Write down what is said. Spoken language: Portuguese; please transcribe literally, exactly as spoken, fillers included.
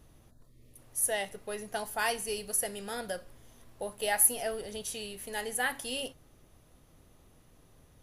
Certo, pois então faz e aí você me manda, porque assim eu- a gente finalizar aqui.